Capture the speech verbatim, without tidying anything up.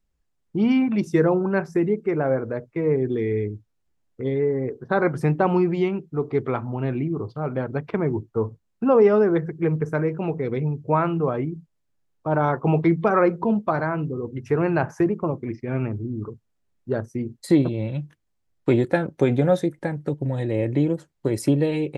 Y le hicieron una serie que la verdad es que le, eh, o sea, representa muy bien lo que plasmó en el libro, ¿sabes? La verdad es que me gustó. Lo veo de vez, le empecé a leer como que de vez en cuando ahí, para como que ir para ir comparando lo que hicieron en la serie con lo que le hicieron en el libro. Y así. Sí, pues yo, tan, pues yo no soy tanto como de leer libros, pues sí le